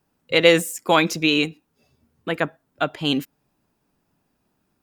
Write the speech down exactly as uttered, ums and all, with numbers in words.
it is going to be like a, a pain.